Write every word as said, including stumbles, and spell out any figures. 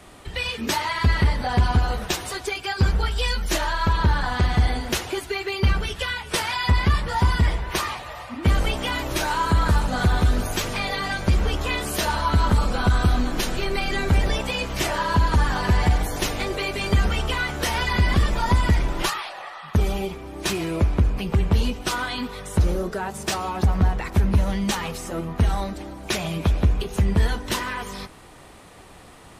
Big mad love, so take a look what you've done. Cause baby, now we got bad blood. Now we got problems, and I don't think we can solve them. You made a really deep cut, and baby, now we got bad blood. Did you think we'd be fine? Still got scars on my back from your knife, so don't think it's in the past.